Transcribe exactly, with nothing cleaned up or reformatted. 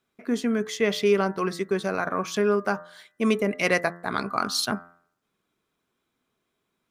kysymyksiä Sheilan tulisi kysellä Russellilta ja miten edetä tämän kanssa.